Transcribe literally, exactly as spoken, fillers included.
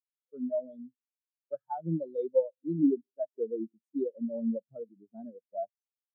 for knowing, for having the label in the inspector where you can see it and knowing what part of the design it reflects.